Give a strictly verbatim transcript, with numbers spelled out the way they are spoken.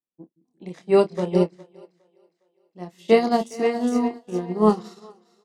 לחיות בלב, לאפשר לעצמנו לנוח